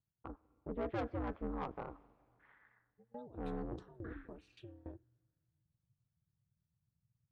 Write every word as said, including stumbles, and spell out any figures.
我觉得这样还挺好的。因为我觉得他如果是